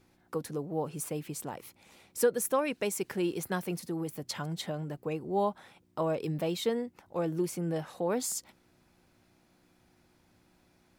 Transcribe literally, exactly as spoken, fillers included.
go to the war, he saved his life. So the story basically is nothing to do with the Changcheng, the Great War, or invasion, or losing the horse.